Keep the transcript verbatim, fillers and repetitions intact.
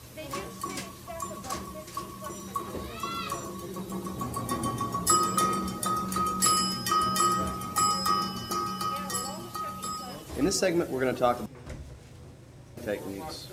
They just finished up about fifteen, twenty minutes ago. In this segment, we're going to talk about techniques.